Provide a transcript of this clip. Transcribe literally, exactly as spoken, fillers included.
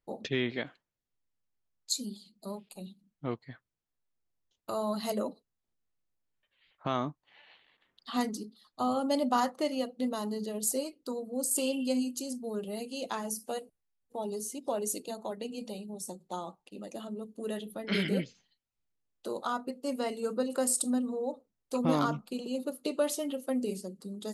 ओ, ठीक है। जी। Okay. Okay. अ, hello. हाँ। हाँ जी। अ, मैंने बात करी अपने मैनेजर से, तो वो सेम यही चीज बोल रहे हैं कि एज पर पॉलिसी पॉलिसी के अकॉर्डिंग ये नहीं हो सकता कि मतलब हम लोग पूरा रिफंड दे दे। तो आप इतने वैल्यूएबल कस्टमर हो, तो मैं हाँ। आपके लिए फिफ्टी परसेंट रिफंड दे सकती हूँ,